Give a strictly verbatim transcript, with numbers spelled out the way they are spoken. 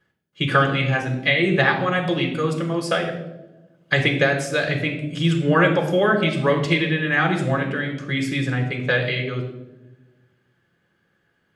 He currently has an A. That one, I believe, goes to Mo Sider. I think that's. I think he's worn it before. He's rotated in and out. He's worn it during preseason. I think that A goes.